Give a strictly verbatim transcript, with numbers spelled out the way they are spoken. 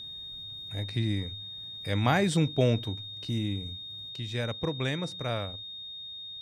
né, que é mais um ponto que, que gera problemas para